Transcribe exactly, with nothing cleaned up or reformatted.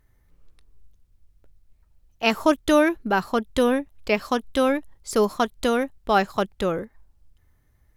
এসত্তৰ বাসত্তৰ তেসত্তৰ চৌসত্তৰ পঁইসত্তৰ